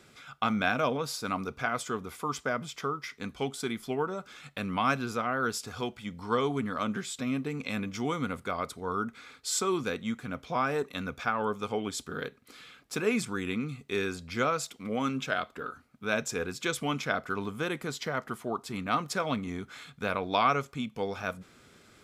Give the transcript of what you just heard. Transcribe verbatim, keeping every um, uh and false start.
I'm Matt Ellis, and I'm the pastor of the First Baptist Church in Polk City, Florida, and my desire is to help you grow in your understanding and enjoyment of God's Word so that you can apply it in the power of the Holy Spirit. Today's reading is just one chapter. That's it. It's just one chapter, Leviticus chapter fourteen. Now, I'm telling you that a lot of people have